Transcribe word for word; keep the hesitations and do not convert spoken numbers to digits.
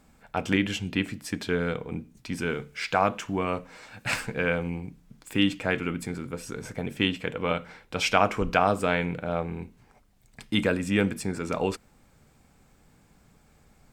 athletischen Defizite und diese Statur ähm, Fähigkeit oder beziehungsweise, was ist ja keine Fähigkeit, aber das Statur-Dasein ähm, egalisieren beziehungsweise aus.